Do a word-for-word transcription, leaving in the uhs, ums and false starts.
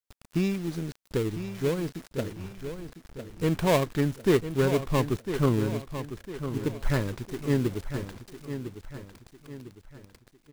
He was in a state of joyous excitement, and talked in thick, rather pompous tones, with the pant at the end of the pant.